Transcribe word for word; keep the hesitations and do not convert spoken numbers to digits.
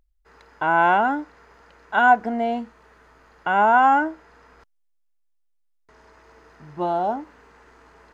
A, Agne, A. B,